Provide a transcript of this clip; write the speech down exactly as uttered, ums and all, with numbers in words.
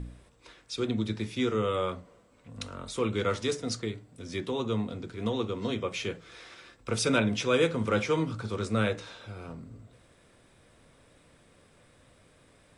Сегодня будет эфир с Ольгой Рождественской, с диетологом, эндокринологом, ну и вообще профессиональным человеком, врачом, который знает